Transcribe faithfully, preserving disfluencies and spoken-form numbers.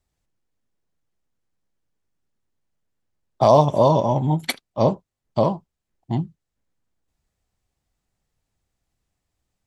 اه اه اه ممكن. اه اه. مم.